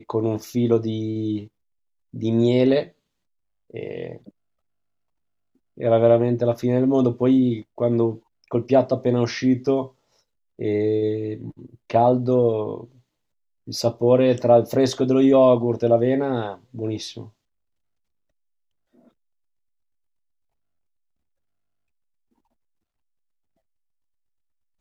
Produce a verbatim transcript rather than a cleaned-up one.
con un filo di, di miele. E era veramente la fine del mondo. Poi quando col piatto appena uscito, e caldo, il sapore tra il fresco dello yogurt e l'avena, buonissimo.